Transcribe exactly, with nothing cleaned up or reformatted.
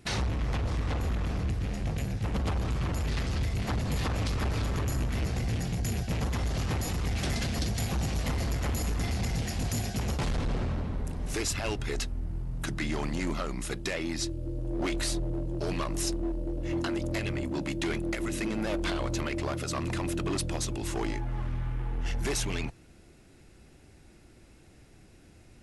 This hell pit could be your new home for days, weeks, or months. And the enemy will be doing everything in their power to make life as uncomfortable as possible for you. This will include